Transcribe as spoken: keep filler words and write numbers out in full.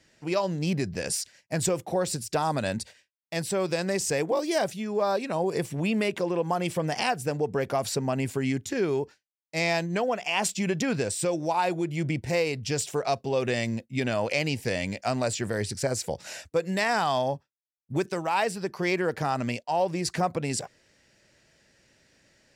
We all needed this. And so, of course, it's dominant. And so then they say, well, yeah, if you, uh, you know, if we make a little money from the ads, then we'll break off some money for you, too. And no one asked you to do this. So why would you be paid just for uploading, you know, anything unless you're very successful? But now, with the rise of the creator economy, all these companies